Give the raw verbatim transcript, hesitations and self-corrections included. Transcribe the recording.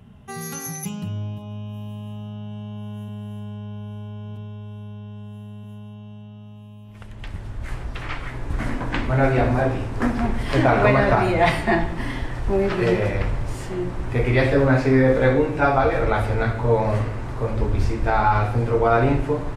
Buenos días, Mari. ¿Qué tal? ¿Cómo estás? Buenos días. Muy bien. Eh, sí. Te quería hacer una serie de preguntas, ¿vale? Relacionadas con, con tu visita al Centro Guadalinfo.